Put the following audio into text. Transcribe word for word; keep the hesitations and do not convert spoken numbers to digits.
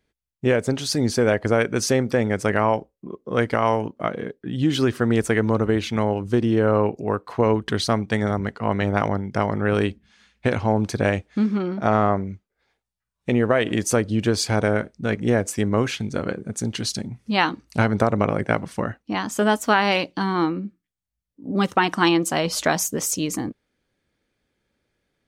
Yeah, it's interesting you say that because I the same thing. It's like I'll like I'll I, usually for me it's like a motivational video or quote or something, and I'm like, oh man, that one that one really hit home today. Mm-hmm. Um, and you're right. It's like you just had a like yeah, it's the emotions of it. That's interesting. Yeah, I haven't thought about it like that before. Yeah, so that's why um, with my clients I stress this season.